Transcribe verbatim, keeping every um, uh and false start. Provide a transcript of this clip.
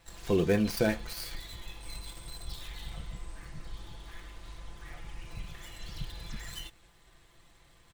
full of insects.